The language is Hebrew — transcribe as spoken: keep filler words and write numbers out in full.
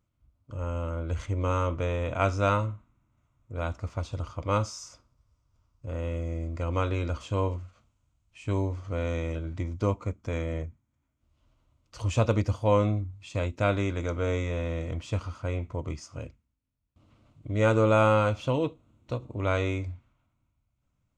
הלחימה בעזה וההתקפה של החמאס גרמה לי לחשוב שוב ולבדוק את תחושת הביטחון שהייתה לי לגבי המשך החיים פה בישראל. מיד עולה אפשרות, טוב, אולי